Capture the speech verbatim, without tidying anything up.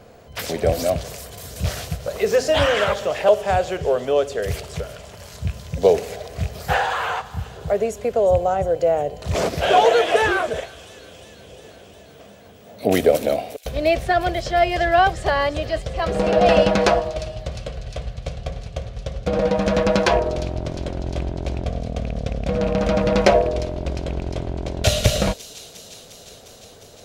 We don't know. Is this an international health hazard or a military concern? Both. Are these people alive or dead? Hold them down! We don't know. You need someone to show you the ropes, huh? And you just come see me.